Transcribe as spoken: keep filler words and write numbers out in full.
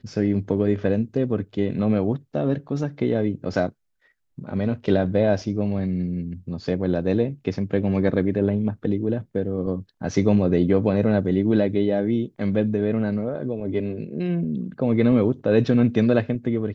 soy un poco diferente porque no me gusta ver cosas que ya vi. O sea, a menos que las vea así como en, no sé, pues en la tele, que siempre como que repiten las mismas películas, pero así como de yo poner una película que ya vi en vez de ver una nueva, como que, mm, como que no me gusta. De hecho, no entiendo a la gente que, por